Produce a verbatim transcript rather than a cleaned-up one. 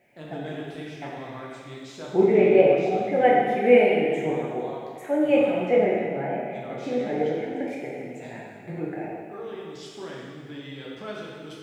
모두에게 공평한 기회를 주었고 선의의 경쟁을 통해 팀 전력을 향상시켰던 이 사람 누굴까요?